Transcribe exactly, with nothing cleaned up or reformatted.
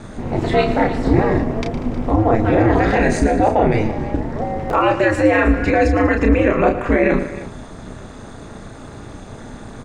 It's really first. Yeah. Oh my god, that kind of snuck up on me. Oh, look, there's the, um, do you guys remember at the meetup? Look, creative.